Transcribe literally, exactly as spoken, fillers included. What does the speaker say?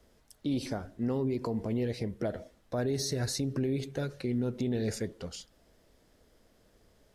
hija, novia y compañera ejemplar, parece a simple vista que no tiene defectos.